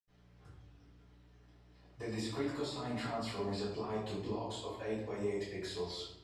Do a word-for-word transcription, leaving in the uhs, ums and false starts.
The discrete cosine transform is applied to blocks of eight by eight pixels.